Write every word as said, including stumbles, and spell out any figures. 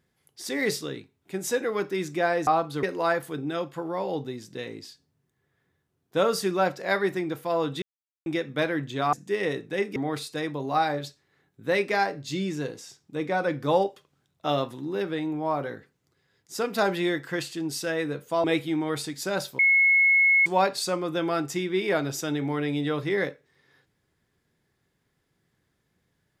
Seriously, consider what these guys' jobs are. Get life with no parole these days. Those who left everything to follow Jesus and get better jobs did. They get more stable lives. They got Jesus. They got a gulp of living water. Sometimes you hear Christians say that follow make you more successful. Watch some of them on T V on a Sunday morning and you'll hear it.